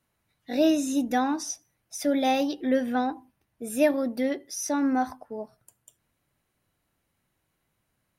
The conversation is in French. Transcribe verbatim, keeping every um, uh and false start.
Résidence Soleil Levant, zéro deux, cent Morcourt